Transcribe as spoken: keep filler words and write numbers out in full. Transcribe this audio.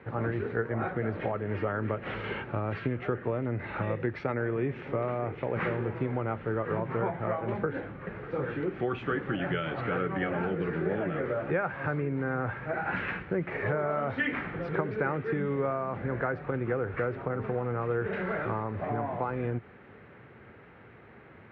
underneath or in between his body and his arm, but uh, seen it trickle in, and uh, big center relief. Uh, felt like I owned the team one after I got robbed there uh, in the first. Four straight for you guys. Got to be on a little bit of a roll now. Yeah, I mean, uh, I think uh, it comes down to uh, you know, guys playing together, guys playing for one another, um, you know, buying in.